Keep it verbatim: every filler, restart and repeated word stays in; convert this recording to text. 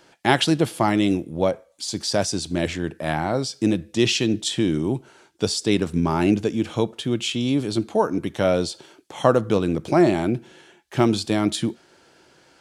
actually defining what success is measured as, in addition to the state of mind that you'd hope to achieve, is important, because part of building the plan comes down to